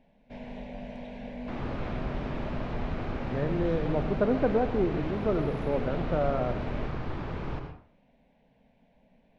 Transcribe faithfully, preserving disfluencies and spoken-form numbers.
لان المفروض، طب انت دلوقتي بالنسبه للاقساط ده انت